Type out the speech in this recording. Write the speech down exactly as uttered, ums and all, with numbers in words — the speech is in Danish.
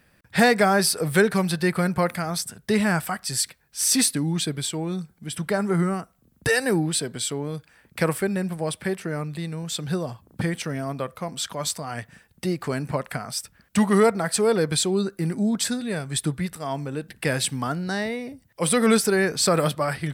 Hey guys, og velkommen til D K N Podcast. Det her er faktisk sidste uges episode. Hvis du gerne vil høre denne uges episode, kan du finde den på vores Patreon lige nu, som hedder patreon punktum com skråstreg D K N Podcast. Du kan høre den aktuelle episode en uge tidligere, hvis du bidrager med lidt cash money. Og hvis du ikke har lyst til det, så er det også bare helt